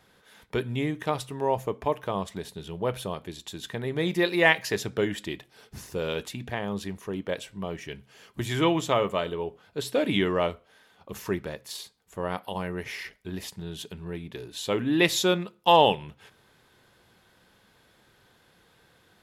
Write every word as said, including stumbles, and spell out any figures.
But new customer offer podcast listeners and website visitors can immediately access a boosted thirty pounds in free bets promotion, which is also available as thirty euro of free bets for our Irish listeners and readers. So listen on.